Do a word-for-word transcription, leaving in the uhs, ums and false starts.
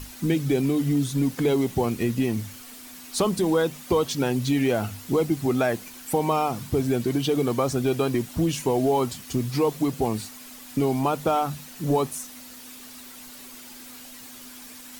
make dem no use nuclear weapon again. Something wey touch Nigeria, wey people like former President Olusegun Obasanjo don dey push for world to drop weapons no matter what